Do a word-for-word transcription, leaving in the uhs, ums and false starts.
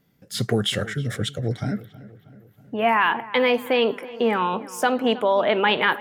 support structure the first couple of times. Yeah. And I think, you know, some people, it might not